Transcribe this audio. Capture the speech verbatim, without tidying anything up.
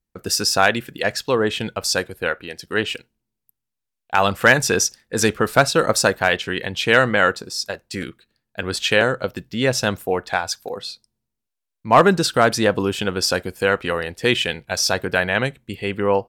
of the Society for the Exploration of Psychotherapy Integration. Allen Francis is a professor of psychiatry and chair emeritus at Duke, and was chair of the D S M four task force. Marvin describes the evolution of his psychotherapy orientation as psychodynamic, behavioral,